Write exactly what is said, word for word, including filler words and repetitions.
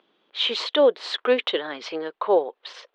She stood scrutinizing a corpse.